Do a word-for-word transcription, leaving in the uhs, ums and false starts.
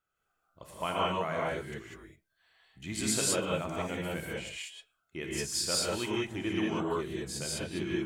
A final cry of victory. Jesus had left nothing unfinished. He had successfully completed the work he had sent to do.